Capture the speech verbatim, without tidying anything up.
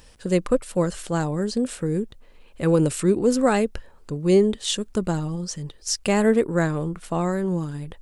So they put forth flowers and fruit, and when the fruit was ripe, the wind shook the boughs and scattered it round far and wide.